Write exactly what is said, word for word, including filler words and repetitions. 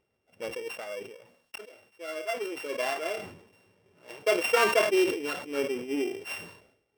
Don't take a shot right here. Yeah, that wasn't so bad, right? So the strong coffee you have to know the use.